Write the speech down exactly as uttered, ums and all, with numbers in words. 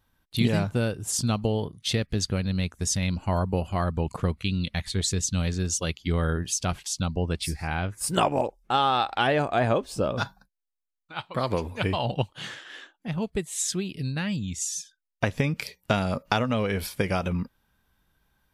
Do you yeah. think the Snubbull chip is going to make the same horrible, horrible croaking exorcist noises like your stuffed Snubbull that you have? Snubbull. Uh, I I hope so. no, Probably. No. I hope it's sweet and nice. I think, uh, I don't know if they got him